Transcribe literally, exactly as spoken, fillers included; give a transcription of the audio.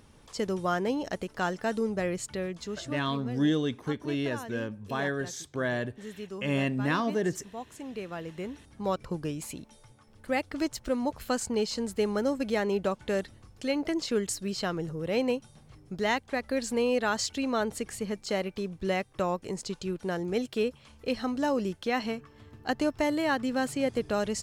down really quickly as the virus spread, and now that it's Boxing Day वाले दिन मौत हो गई सी। ट्रैक ਵਿੱਚ ਪ੍ਰਮੁੱਖ ਫਸਟ ਨੇਸ਼ਨਸ ਦੇ ਮਨੋਵਿਗਿਆਨੀ ਡਾਕਟਰ ਕਲਿੰਟਨ ਸ਼ੁਲਟਸ ਵੀ ਸ਼ਾਮਿਲ ਹੋ ਰਹੇ ਨੇ। ਬਲੈਕ ਟਰੈਕਰਸ ਨੇ ਰਾਸ਼ਟਰੀ ਮਾਨਸਿਕ ਸਿਹਤ ਚੈਰਿਟੀ ਬਲੈਕ ਡੌਗ ਇੰਸਟੀਟਿਊਟ ਨਾਲ ਮਿਲ ਕੇ ਇਹ ਹਮਲਾ ਉਲੀਕਿਆ ਹੈ ਅਤੇ ਉਹ ਪਹਿਲੇ ਆਦੀਵਾਸੀ ਅਤੇ ਟੌਰਸ